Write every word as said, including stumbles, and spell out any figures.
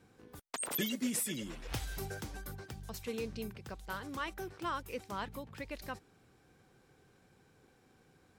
BBC. Australian team के कप्तान Michael Clarke इतवार को क्रिकेट का